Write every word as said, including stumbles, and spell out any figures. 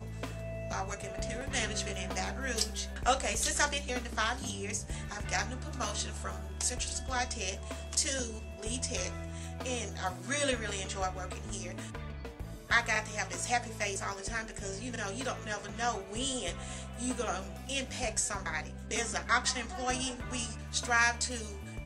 I work in material management in Baton Rouge. Okay, since I've been here in the five years, I've gotten a promotion from Central Supply Tech to Lead Tech, and I really, really enjoy working here. I got to have this happy face all the time because, you know, you don't never know when you're going to impact somebody. As an auction employee, we strive to